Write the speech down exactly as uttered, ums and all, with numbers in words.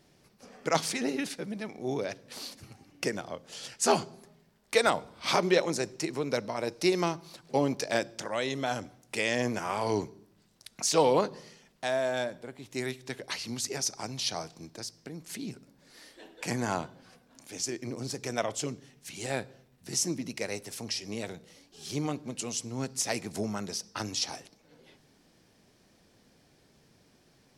Braucht viel Hilfe mit dem Ohr. Genau. So, genau. Haben wir unser wunderbares Thema und äh, Träume. Genau. So, äh, drücke ich die richtige. Ach, ich muss erst anschalten. Das bringt viel. Genau. Wir sind in unserer Generation, wir wissen, wie die Geräte funktionieren. Jemand muss uns nur zeigen, wo man das anschalten.